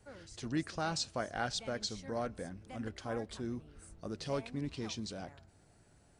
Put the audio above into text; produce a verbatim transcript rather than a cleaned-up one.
to reclassify aspects of broadband under Title two of the Telecommunications Act